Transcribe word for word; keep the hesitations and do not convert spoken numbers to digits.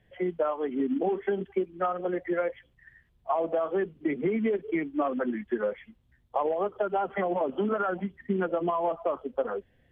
چې دا ایموشنز کې نارمالټي راشي او دا بیهیویر کې نارمالټي راشي او هغه دا څه وایي زموږ راځي چې نه زما واسطه ستر راځي